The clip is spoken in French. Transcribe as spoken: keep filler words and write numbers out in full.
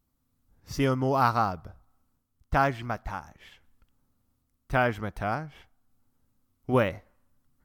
C'est un mot arabe. Taj Mahtaj. Taj Mahtaj? Ouais.